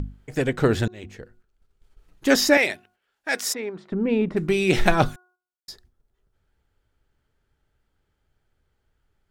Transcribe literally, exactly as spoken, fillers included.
that occurs in nature. Just saying. That seems to me to be how